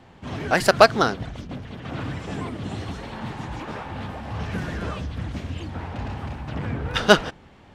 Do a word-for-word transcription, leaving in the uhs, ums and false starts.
Ahí está Pac-Man.